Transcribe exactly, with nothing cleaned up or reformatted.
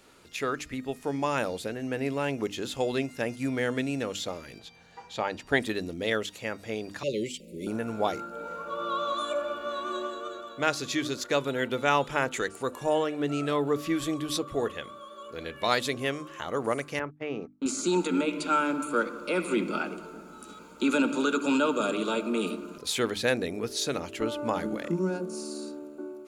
Church, people for miles and in many languages holding Thank You Mayor Menino signs. Signs printed in the mayor's campaign colors, green and white. Massachusetts Governor Deval Patrick recalling Menino refusing to support him, then advising him how to run a campaign. He seemed to make time for everybody, even a political nobody like me. The service ending with Sinatra's My Way. Congrats.